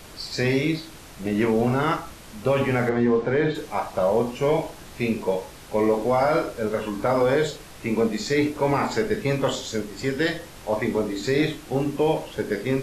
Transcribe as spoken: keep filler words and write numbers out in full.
seis, me llevo una, dos y una que me llevo tres, hasta ocho, cinco. Con lo cual el resultado es cincuenta y seis coma setecientos sesenta y siete o cincuenta y seis punto setecientos